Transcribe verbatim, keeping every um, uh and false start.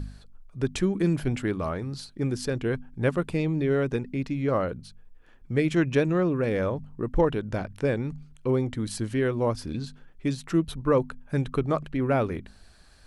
The two infantry lines in the center never came nearer than eighty yards. Major General Reille reported that then, owing to severe losses, his troops broke and could not be rallied.